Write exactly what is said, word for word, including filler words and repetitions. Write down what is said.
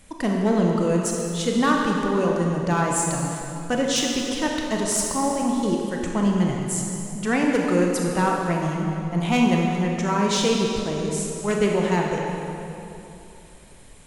Silk and woolen goods should not be boiled in the dye stuff, but it should be kept at a scalding heat for twenty minutes. Drain the goods without wringing and hang them in a dry, shady place where they will have the